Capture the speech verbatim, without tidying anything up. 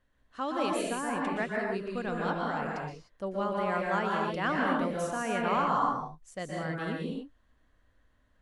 How they sigh directly we put 'em upright, though while they are lying down they don't sigh at all, said Marty.